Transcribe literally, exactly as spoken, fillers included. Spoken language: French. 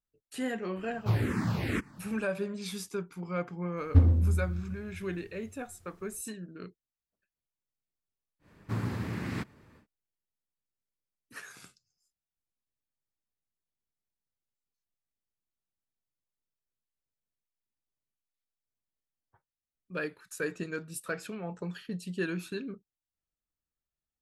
Quelle horreur! Vous me l'avez mis juste pour, euh, pour euh, vous avez voulu jouer les haters, c'est pas possible. Bah écoute, ça a été une autre distraction, m'entendre critiquer le film.